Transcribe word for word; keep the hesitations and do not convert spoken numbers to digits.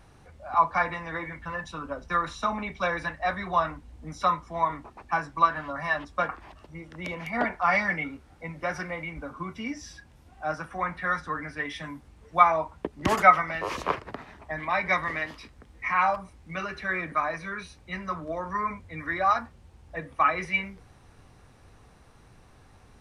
Al-Qaeda in the Arabian Peninsula does. There are so many players, and everyone in some form has blood in their hands. But the, the inherent irony in designating the Houthis as a foreign terrorist organization, while your government and my government have military advisors in the war room in Riyadh advising